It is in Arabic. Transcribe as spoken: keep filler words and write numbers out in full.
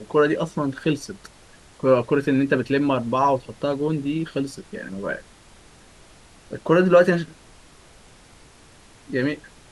الكرة دي اصلا خلصت. كرة كرة ان انت بتلم اربعة وتحطها جون دي خلصت يعني ما بقى. الكرة دلوقتي جميل.